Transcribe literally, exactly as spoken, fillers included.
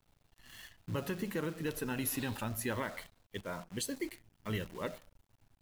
Batetik erretiratzen ari ziren frantziarrak, eta, bestetik, aliatuak.